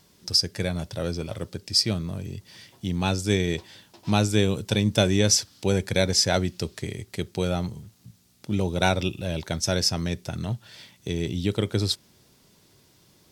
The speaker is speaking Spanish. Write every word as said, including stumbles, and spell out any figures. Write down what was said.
se crean a través de la repetición, ¿no? Y, y más de, más de treinta días puede crear ese hábito que, que pueda lograr alcanzar esa meta, ¿no? Eh, y yo creo que eso es